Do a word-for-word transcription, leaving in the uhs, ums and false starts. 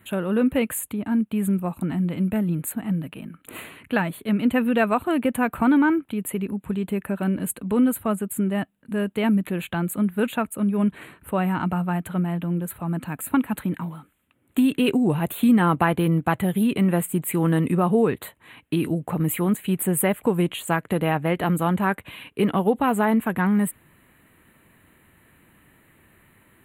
Virtual Olympics, die an diesem Wochenende in Berlin zu Ende gehen. Gleich im Interview der Woche Gitta Connemann. Die C D U-Politikerin ist Bundesvorsitzende der Mittelstands- und Wirtschaftsunion. Vorher aber weitere Meldungen des Vormittags von Katrin Aue. Die E U hat China bei den Batterieinvestitionen überholt. E U-Kommissionsvize Šefčovič sagte der Welt am Sonntag, in Europa seien vergangenes